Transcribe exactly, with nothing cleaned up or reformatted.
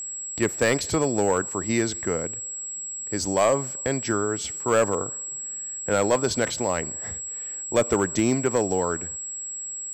Give thanks to the Lord, for he is good. His love endures forever. And I love this next line. Let the redeemed of the Lord